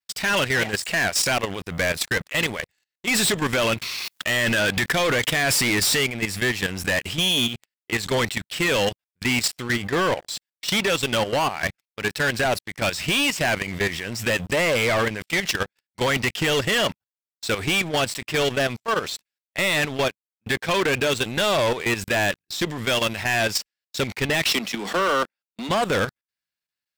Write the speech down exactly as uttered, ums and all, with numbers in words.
talent here yes. in this cast, saddled with a bad script. Anyway, he's a supervillain, and uh, Dakota, Cassie, is seeing in these visions that he is going to kill these three girls. She doesn't know why, but it turns out it's because he's having visions that they are in the future going to kill him. So he wants to kill them first. And what Dakota doesn't know is that supervillain has some connection to her mother,